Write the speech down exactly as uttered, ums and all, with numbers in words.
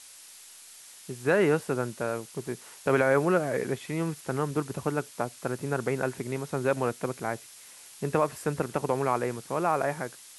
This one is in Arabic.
ازاي يا اسطى؟ ده انت كنت، طب العمولة عشرين يوم تستناهم دول بتاخد لك بتاع تلاتين اربعين الف جنيه مثلا زي مرتبك العادي. انت بقى في السنتر بتاخد عمولة على ايه مثلا؟ ولا على اي حاجة؟